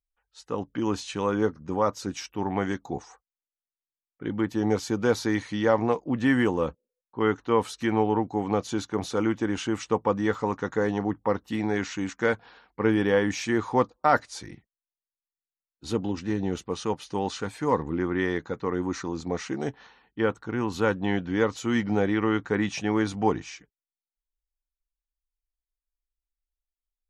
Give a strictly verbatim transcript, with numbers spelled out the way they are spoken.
столпилось человек двадцать штурмовиков. Прибытие «Мерседеса» их явно удивило. Кое-кто вскинул руку в нацистском салюте, решив, что подъехала какая-нибудь партийная шишка, проверяющая ход акций. Заблуждению способствовал шофер в ливрее, который вышел из машины и открыл заднюю дверцу, игнорируя коричневое сборище.